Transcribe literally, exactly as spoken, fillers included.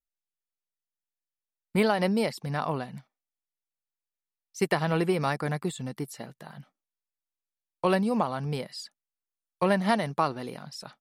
Millainen mies minä olen? Sitä hän oli viime aikoina kysynyt itseltään. Olen Jumalan mies. Olen hänen palvelijansa.